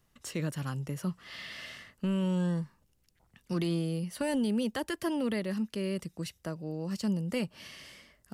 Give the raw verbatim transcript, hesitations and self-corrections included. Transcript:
제가 잘 안 돼서. 음, 우리 소연님이 따뜻한 노래를 함께 듣고 싶다고 하셨는데